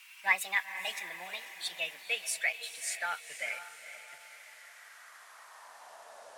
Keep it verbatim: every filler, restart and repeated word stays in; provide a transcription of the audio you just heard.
Rising up late in the morning, she gave a big stretch to start the day.